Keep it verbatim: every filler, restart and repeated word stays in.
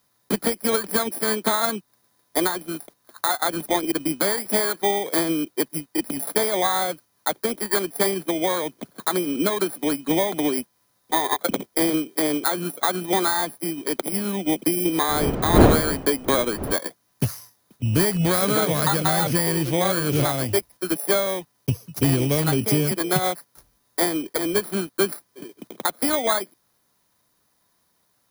particular junction time, and I just, I, I just want you to be very careful, and if you, if you stay alive, I think you're going to change the world, I mean, noticeably, globally, uh, and, and I just, I just want to ask you if you will be my honorary big brother today. Big brother, so, like in nineteen eighty-four, or something? Stick to the show, and, you love and me, I can't Tim. get enough, and, and this is, this, I feel like